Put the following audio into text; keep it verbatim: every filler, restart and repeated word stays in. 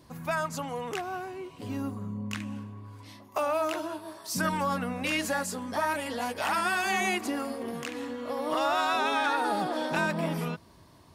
I found someone like you. Oh, someone who needs that somebody like I do. Oh, I can